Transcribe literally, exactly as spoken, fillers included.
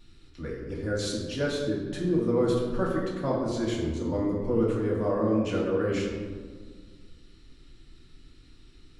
It has suggested two of the most perfect compositions among the poetry of our own generation.